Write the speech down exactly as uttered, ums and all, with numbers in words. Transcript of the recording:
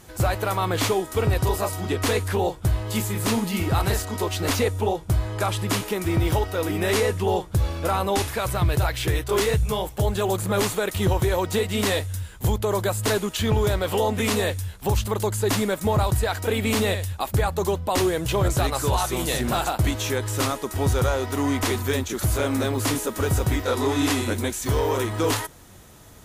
Zajtra máme show v Brne, to zas bude peklo. Tisíc ľudí a neskutočné teplo. Každý víkend iný hotel, iné jedlo. Ráno odchádzame, takže je to jedno. V pondelok sme u Zverkyho v jeho dedine. V útorok a stredu chillujeme v Londýne. Vo štvrtok sedíme v Moravciach pri víne. A v piatok odpalujem jointa na Slavíne. Si mať piči, ak sa na to pozerajú druhý. Keď viem čo chcem, nemusím sa predsa pýtať ľudí. Tak nech si hovorí kto